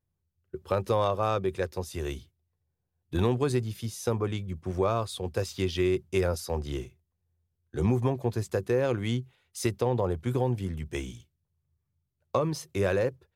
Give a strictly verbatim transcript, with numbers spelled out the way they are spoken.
Le printemps arabe éclate en Syrie. De nombreux édifices symboliques du pouvoir sont assiégés et incendiés. Le mouvement contestataire, lui, s'étend dans les plus grandes villes du pays. Homs et Alep